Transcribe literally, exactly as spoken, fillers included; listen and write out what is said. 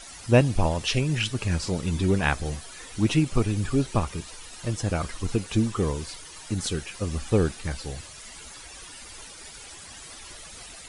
Then Paul changed the castle into an apple, which he put into his pocket, and set out with the two girls in search of the third castle.